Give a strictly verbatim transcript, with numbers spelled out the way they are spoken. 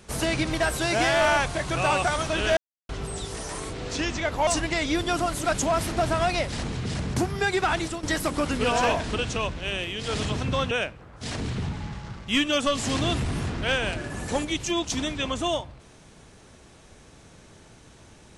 쐐기입니다, 쐐기. 네, 팩토리 당하면서 이제 지지가 거치는 게 이윤열 선수가 좋았었던 상황에 분명히 많이 존재했었거든요. 그렇죠, 그렇죠. 예, 이윤열 선수 한동안 예. 이윤열 선수는 예, 경기 쭉 진행되면서